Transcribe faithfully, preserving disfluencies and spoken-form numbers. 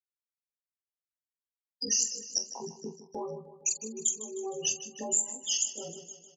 Ты что такое тупой, что ничего не можешь показать, что ли?